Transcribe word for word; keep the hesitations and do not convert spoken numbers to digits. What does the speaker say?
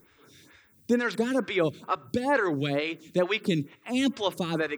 then there's got to be a, a better way that we can amplify that